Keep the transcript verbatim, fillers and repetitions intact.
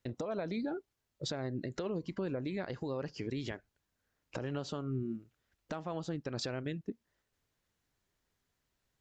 en toda la liga, o sea, en, en todos los equipos de la liga hay jugadores que brillan. Tal vez no son tan famosos internacionalmente,